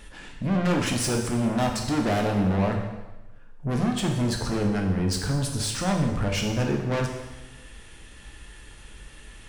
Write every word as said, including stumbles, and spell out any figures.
You know she said for you not to do that anymore. With each of these clear memories comes the strong impression that it was